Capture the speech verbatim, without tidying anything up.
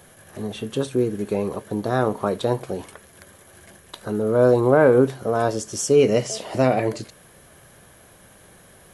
and it should just really be going up and down quite gently. And the rolling road allows us to see this without having to